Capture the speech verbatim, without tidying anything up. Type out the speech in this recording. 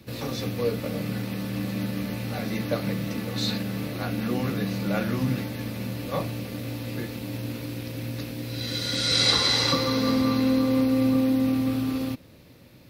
Eso no se puede perdonar. Maldita mentirosa. La Lourdes, la Lule, ¿no? Sí.